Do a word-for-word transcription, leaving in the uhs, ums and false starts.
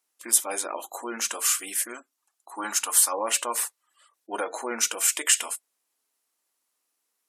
beispielsweise auch Kohlenstoffschwefel, Kohlenstoffsauerstoff oder Kohlenstoffstickstoff.